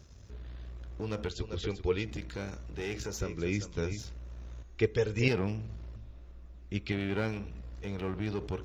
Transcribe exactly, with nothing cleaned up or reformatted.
una persecución política de ex asambleístas que perdieron y que vivirán en el olvido por